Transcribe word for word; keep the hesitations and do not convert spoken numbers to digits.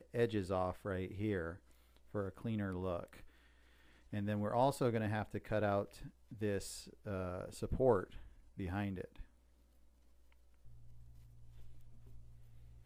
edges off right here for a cleaner look. And then we're also going to have to cut out this uh, support behind it.